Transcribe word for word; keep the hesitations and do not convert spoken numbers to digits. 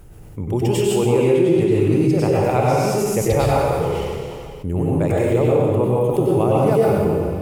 بہٕ چھُس کورئرٕچ ڈیلیوری ژےٚ رفتارس سۭتۍ سٮ۪ٹھاہ خۄش۔ میون پیکیج آو وۄنۍ کھۄتہٕ واریاہ برونٛہہ۔